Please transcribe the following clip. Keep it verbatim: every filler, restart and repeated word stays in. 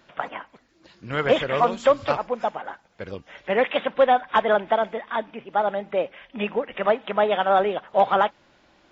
España. nueve cero dos Es con tontos ah, a punta pala. Perdón. Pero es que se pueda adelantar ante, anticipadamente ningún, que, vaya, que vaya a ganar la Liga. Ojalá.